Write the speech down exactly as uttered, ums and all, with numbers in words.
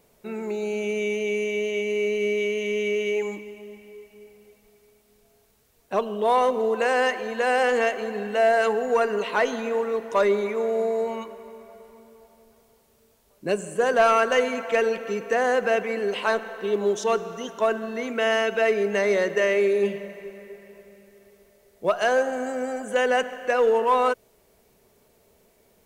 ميم. الله لا إله إلا هو الحي القيوم نزل عليك الكتاب بالحق مصدقا لما بين يديه وأنزل التوراة